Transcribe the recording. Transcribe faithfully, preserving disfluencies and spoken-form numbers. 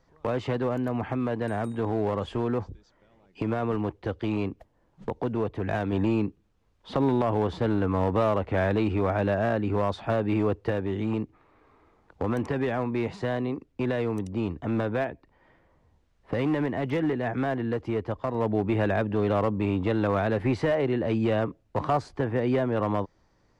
وأشهد أن محمدا عبده ورسوله إمام المتقين وقدوة العاملين، صلى الله وسلم وبارك عليه وعلى آله وأصحابه والتابعين ومن تبعهم بإحسان إلى يوم الدين. أما بعد، فإن من أجل الأعمال التي يتقرب بها العبد إلى ربه جل وعلا في سائر الأيام، وخاصة في أيام رمضان،